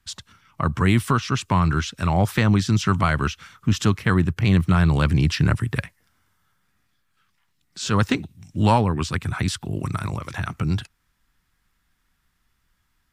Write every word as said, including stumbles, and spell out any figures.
our brave first responders, and all families and survivors who still carry the pain of nine eleven each and every day. So I think Lawler was like in high school when nine eleven happened.